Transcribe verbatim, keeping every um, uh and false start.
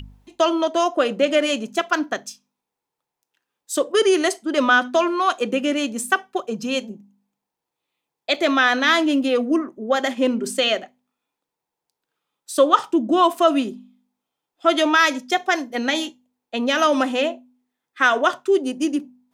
tolnoto koye degereji capantati so ɓuri lesɗude ma tolno e degereji sappo e jeeɗiɗi ete ma nange nge wul waɗa hendu seeɗa so waxtu goo fawi hojomaji capanɗe nayi e ñalawma he ha waxtuji ɗiɗi